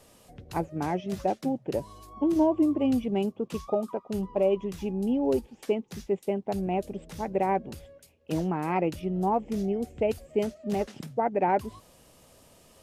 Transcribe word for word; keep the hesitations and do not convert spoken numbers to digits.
às margens da Dutra, um novo empreendimento que conta com um prédio de mil oitocentos e sessenta metros quadrados, em uma área de nove mil e setecentos metros quadrados,